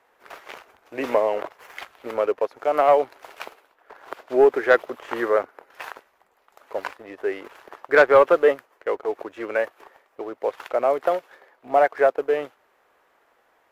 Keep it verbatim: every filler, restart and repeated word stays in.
limão, me manda para o canal. O outro já cultiva, como se diz aí, graviola também, que é o que eu cultivo, né? Eu reposto no canal. Então, o maracujá também